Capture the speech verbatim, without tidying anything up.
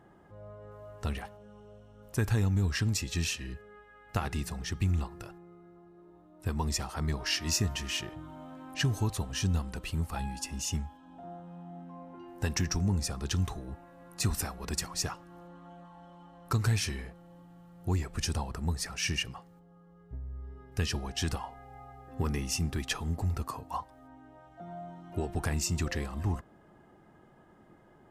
当然，在太阳没有升起之时，大地总是冰冷的。在梦想还没有实现之时，生活总是那么的平凡与艰辛。但追逐梦想的征途就在我的脚下。刚开始，我也不知道我的梦想是什么，但是我知道我内心对成功的渴望。我不甘心就这样碌碌。